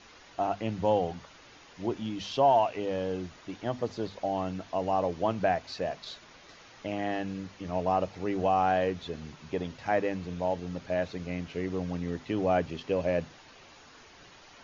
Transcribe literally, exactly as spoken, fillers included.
uh, in vogue, what you saw is the emphasis on a lot of one-back sets, and you know, a lot of three wides and getting tight ends involved in the passing game. So even when you were two wide, you still had